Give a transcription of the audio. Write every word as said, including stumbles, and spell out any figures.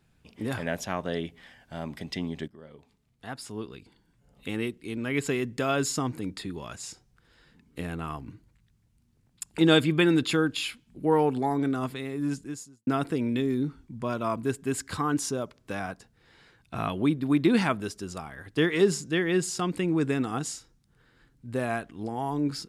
Yeah. And that's how they um, continue to grow. Absolutely. And it, and like I say, it does something to us. And, um, you know, if you've been in the church world long enough, it is, this is nothing new, but uh, this this concept that uh, we we do have this desire. There is there is something within us that longs